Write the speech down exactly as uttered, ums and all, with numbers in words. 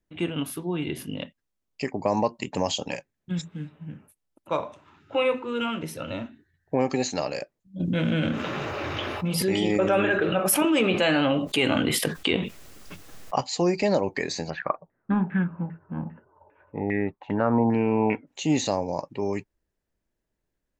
いけるのすごいですね。結構頑張って言ってましたね。うんうんうん。なんか、混浴なんですよね。混浴ですね、あれ。うんうんうん。水着がダメだけど、えー、なんか寒いみたいなの OK なんでしたっけ？あ、そういう系なら OK ですね、確か。うんうんうんうん。えー、ちなみに、ちいさんはどういっ